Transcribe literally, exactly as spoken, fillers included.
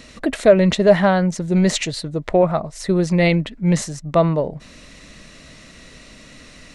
It fell into the hands of the mistress of the poorhouse, who was named Missus Bumble.